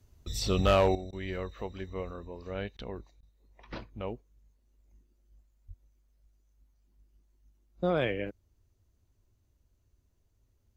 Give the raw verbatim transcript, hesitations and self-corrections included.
So now we are probably vulnerable, right? Or no? Oh yeah.